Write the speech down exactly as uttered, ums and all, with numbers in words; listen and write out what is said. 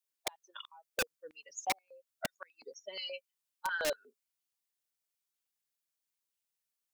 that's an odd thing for me to say, or for you to say. Um,